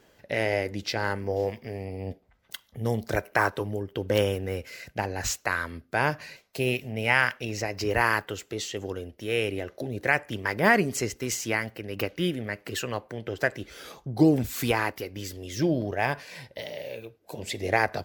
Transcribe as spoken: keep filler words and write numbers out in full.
eh, diciamo mh, non trattato molto bene dalla stampa, che ne ha esagerato spesso e volentieri alcuni tratti magari in se stessi anche negativi, ma che sono appunto stati gonfiati a dismisura, eh, considerato